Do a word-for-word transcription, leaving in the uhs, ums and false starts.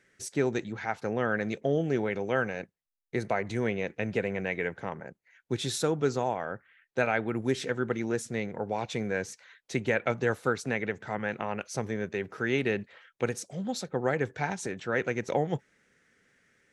skill that you have to learn, and the only way to learn it is by doing it and getting a negative comment, which is so bizarre that I would wish everybody listening or watching this to get uh, their first negative comment on something that they've created. But it's almost like a rite of passage, right? Like it's almost